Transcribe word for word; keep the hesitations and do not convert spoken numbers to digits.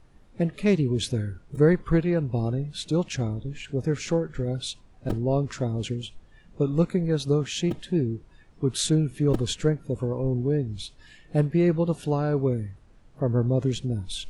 And Katy was there, very pretty and bonny, still childish, with her short dress and long trousers, but looking as though she too would soon feel the strength of her own wings, and be able to fly away from her mother's nest.